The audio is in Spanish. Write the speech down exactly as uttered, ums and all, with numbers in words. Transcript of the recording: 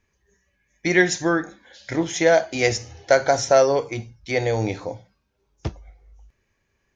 Petersburg, Rusia y está casado y tiene un hijo.